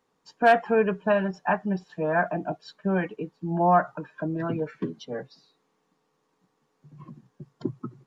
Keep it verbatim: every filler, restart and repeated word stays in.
spread through the planet's atmosphere and obscured its more familiar features.